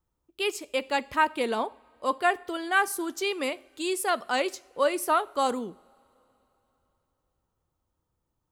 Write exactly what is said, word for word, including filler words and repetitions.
किछु एकट्ठा केलहुँ ओकर तुलना सूचीमे की सब अछि ओहि सँ करू।